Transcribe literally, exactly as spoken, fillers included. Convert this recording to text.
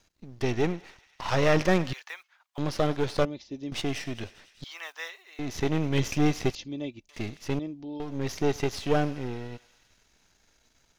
dedim. Hayalden girdim ama sana göstermek istediğim şey şuydu. Yine de e, senin mesleği seçimine gitti. Senin bu mesleği seçen e,